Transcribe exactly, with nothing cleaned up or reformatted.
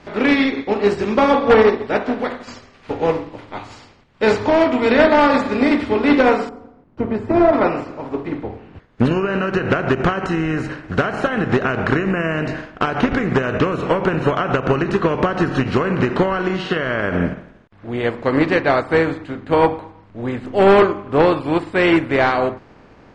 agree on a Zimbabwe that works for all of us. As called, we realize the need for leaders to be servants of the people. Ncube noted that the parties that signed the agreement are keeping their doors open for other political parties to join the coalition. We have committed ourselves to talk with all those who say they are